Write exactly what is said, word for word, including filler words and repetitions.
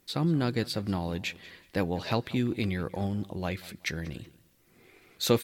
some nuggets of knowledge that will help you in your own life journey. So